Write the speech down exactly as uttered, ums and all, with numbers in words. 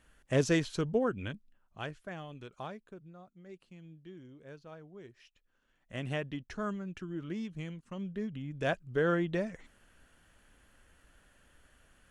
As a subordinate, I found that I could not make him do as I wished, and had determined to relieve him from duty that very day.